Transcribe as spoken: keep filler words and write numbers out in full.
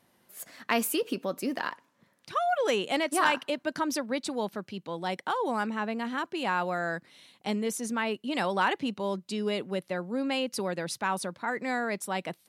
I see people do that. Totally. And it's yeah. like it becomes a ritual for people like, oh, well, I'm having a happy hour. And this is my, you know, a lot of people do it with their roommates or their spouse or partner. It's like a